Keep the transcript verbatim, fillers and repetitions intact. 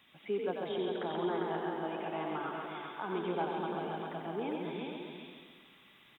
Sí, plaça així que un any ens dedicarem a, a millorar el sistema de l'escalfament.